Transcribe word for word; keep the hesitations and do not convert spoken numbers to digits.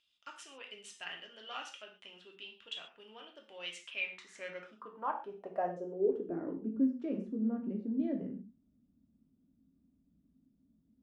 Oxen were in Spand, and the last odd things were being put up when one of the boys came to say that he could not get the guns and the water barrel because Jess would not let him near them.